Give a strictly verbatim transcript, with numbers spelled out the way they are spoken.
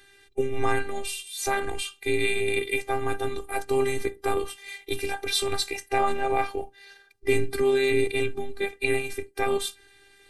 humanos sanos que estaban matando a todos los infectados y que las personas que estaban abajo dentro del búnker eran infectados